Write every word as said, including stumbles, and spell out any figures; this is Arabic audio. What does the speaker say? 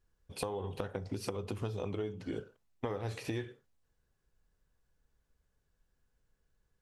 اتصور وبتاع، كانت لسه بقى تليفونات الاندرويد ما بقالهاش كتير.